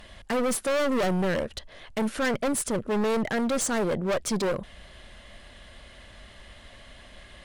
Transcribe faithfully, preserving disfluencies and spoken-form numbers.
I was thoroughly unnerved, and for an instant remained undecided what to do.